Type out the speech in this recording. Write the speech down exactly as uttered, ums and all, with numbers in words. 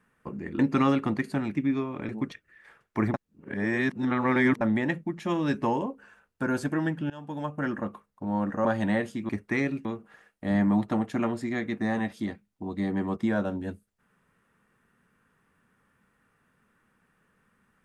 Dentro, ¿no? Del contexto en el típico el escucha. Por ejemplo, eh, no, yo también escucho de todo, pero siempre me he inclinado un poco más por el rock, como el rock más enérgico que esté. el rock. Eh, me gusta mucho la música que te da energía, como que me motiva también.